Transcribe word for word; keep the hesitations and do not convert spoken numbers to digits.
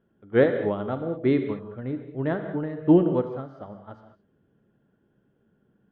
सगळे गुआनामो बे बंदखणींत उण्यांत उणे दोन वर्सां सावन आसात.